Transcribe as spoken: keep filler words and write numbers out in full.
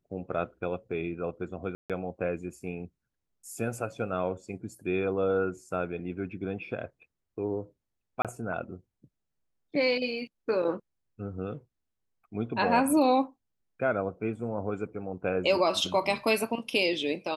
com o prato que ela fez. Ela fez um arroz piemontese, assim, sensacional, cinco estrelas, sabe, a nível de grande chefe. Tô fascinado. Que isso? Uhum, muito bom. Arrasou. Cara, ela fez um arroz à Eu piemontese. gosto de qualquer coisa com queijo, então